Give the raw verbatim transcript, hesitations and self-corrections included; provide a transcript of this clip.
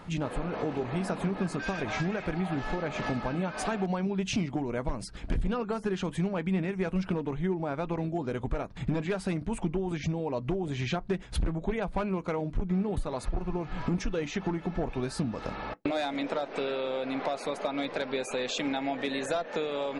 Naționale Odorhei s-a ținut însă tare și nu le-a permis lui Florea și compania să aibă mai mult de cinci goluri avans. Pe final, gazdele și-au ținut mai bine nervii atunci când Odorheiul mai avea doar un gol de recuperat. Energia s-a impus cu douăzeci și nouă la douăzeci și șapte spre bucuria fanilor care au umplut din nou sala sporturilor în ciuda eșecului cu Portul de sâmbătă. Noi am intrat în impasul ăsta, noi trebuie să ieșim, ne-am mobilizat.